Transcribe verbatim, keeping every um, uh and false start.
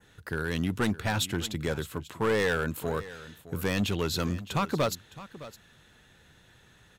And you bring pastors together for prayer and for evangelism. Talk about